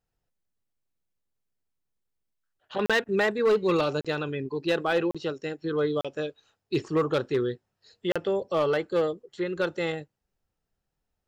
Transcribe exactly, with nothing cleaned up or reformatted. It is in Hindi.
हाँ, मैं मैं भी वही बोल रहा था, क्या नाम है इनको, कि यार बाय रोड चलते हैं, फिर वही बात है, एक्सप्लोर करते हुए, या तो लाइक ट्रेन करते हैं।